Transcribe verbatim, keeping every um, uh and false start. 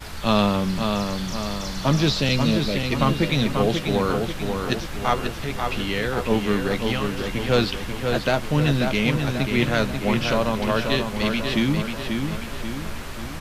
Um, um, I'm just saying I'm that just like, saying if I'm picking a goal scorer, it's, I would pick Pierre over Reguilón because at that point in the game, I think we had had one shot on target, maybe two.